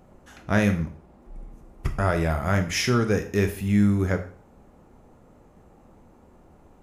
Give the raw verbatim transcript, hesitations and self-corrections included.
I am, uh, yeah, I'm sure that if you have